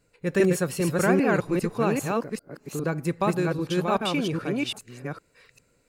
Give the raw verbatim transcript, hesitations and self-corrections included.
Это не совсем правильно хоть у классиков, туда, где падают лучше вообще не ходить.